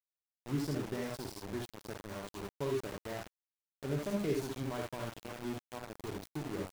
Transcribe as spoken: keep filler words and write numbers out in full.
recent advances in visual technology will close that gap. And in some cases, you might find you don't need Final Studio